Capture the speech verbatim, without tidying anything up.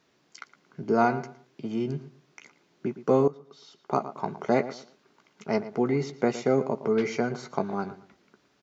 Blanc Inn, People's Park Complex and Police Special Operations Command.